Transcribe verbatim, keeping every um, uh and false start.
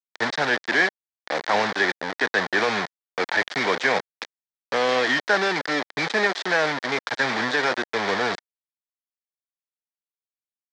괜찮을지를 당원들에게 좀 묻겠다 이런 걸 밝힌 거죠. 어, 일단은 그 공천혁신이라는 분이 가장 문제가 됐던 거는